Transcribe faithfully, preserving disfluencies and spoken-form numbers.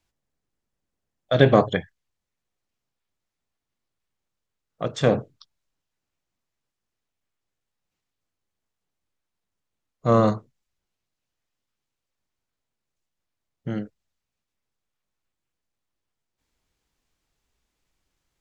अरे बाप रे। अच्छा। हाँ। हम्म।